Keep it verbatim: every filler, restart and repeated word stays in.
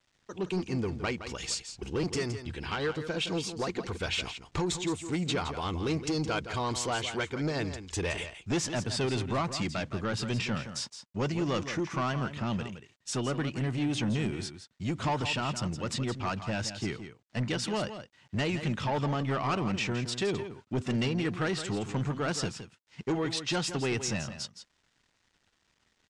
looking in the right place. With LinkedIn, you can hire professionals like a professional. Post your free job on linkedin dot com slash recommend today. This episode is brought to you by Progressive Insurance. Whether you love true crime or comedy, celebrity interviews or news, you call the shots on what's in your podcast queue. And guess what? Now you can call them on your auto insurance too with the Name Your Price tool from Progressive. It works just the way it sounds.